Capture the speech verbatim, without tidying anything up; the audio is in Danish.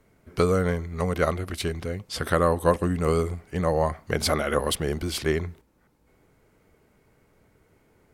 bedre end nogle af de andre betjente, ikke? Så kan der jo godt ryge noget indover, men sådan er det også med embedslægen.